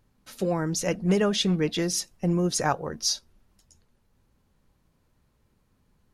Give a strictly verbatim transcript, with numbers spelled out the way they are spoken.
Forms at mid-ocean ridges and moves outwards.